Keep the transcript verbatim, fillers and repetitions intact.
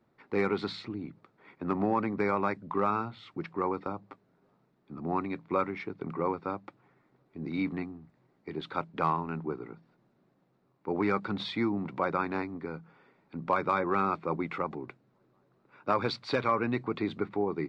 They are as asleep. In the morning they are like grass which groweth up. In the morning it flourisheth and groweth up. In the evening it is cut down and withereth. For we are consumed by thine anger, and by thy wrath are we troubled. Thou hast set our iniquities before thee,